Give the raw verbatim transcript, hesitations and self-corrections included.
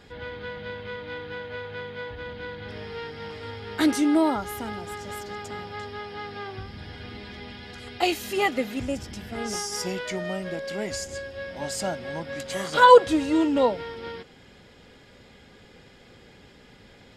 And you know our son has just returned. I fear the village diviner. Set your mind at rest. Our son will not be chosen. How do you know?